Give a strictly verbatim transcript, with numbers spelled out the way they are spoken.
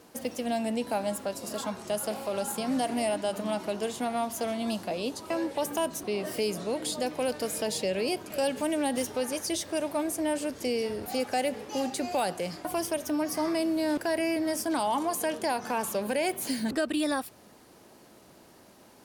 Respectiv ne-am gândit că avem spațiul ăsta și am putea să-l folosim, dar nu era dat drumul la căldură și nu aveam absolut nimic aici. Am postat pe Facebook și de acolo tot s-a share-uit că îl punem la dispoziție și că rugăm să ne ajute fiecare cu ce poate. Au fost foarte mulți oameni care ne sunau, am o săltea acasă, vreți? Gabriela